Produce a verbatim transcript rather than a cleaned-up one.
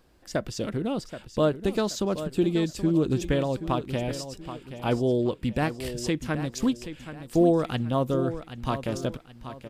episode. Who knows? But thank you all so much for tuning in to the Japanaholic Podcast. I will be back same time next week for another podcast episode.